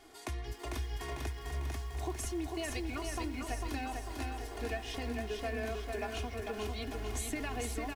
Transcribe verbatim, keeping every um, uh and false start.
Proximité avec l'ensemble des acteurs de la chaîne de valeur de la recharge automobile, c'est la raison